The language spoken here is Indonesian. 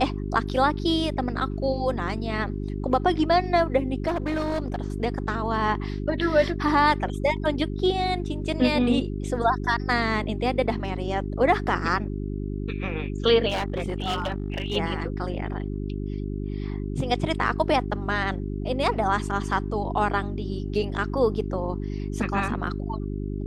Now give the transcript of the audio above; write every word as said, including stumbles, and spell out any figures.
eh laki-laki temen aku nanya, kok bapak gimana udah nikah belum? Terus dia ketawa, Waduh waduh. haha, terus dia nunjukin cincinnya di Mm-mm. sebelah kanan, intinya dia udah married, udah kan? Mm-mm. Clear ya Di berarti situ udah married ya gitu. clear. Singkat cerita aku punya teman, ini adalah salah satu orang di geng aku gitu, sekelas Mm-mm. sama aku.